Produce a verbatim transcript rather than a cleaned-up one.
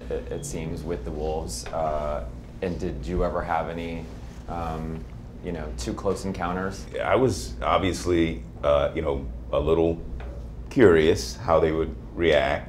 it, it seems, with the Wolves. Uh, and did you ever have any, um, you know, too close encounters? I was obviously, uh, you know, a little curious how they would react.